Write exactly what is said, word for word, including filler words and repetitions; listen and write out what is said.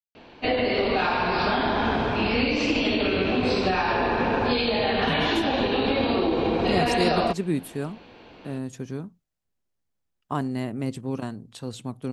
Yaşlı bakıcı büyütüyor e, çocuğu. Anne mecburen çalışmak durumunda.